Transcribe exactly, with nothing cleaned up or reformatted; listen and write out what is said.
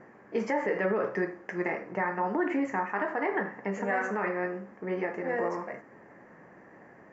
it's just that the road to to that their normal dreams are harder for them lah, and sometimes yeah. not even really attainable. Yeah,